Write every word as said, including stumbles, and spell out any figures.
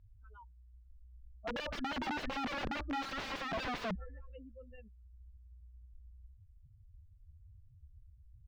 বললেন